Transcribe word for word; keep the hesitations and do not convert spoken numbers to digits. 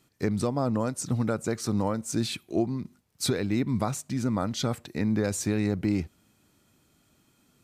im Sommer neunzehnhundertsechsundneunzig, um zu erleben, was diese Mannschaft in der Serie B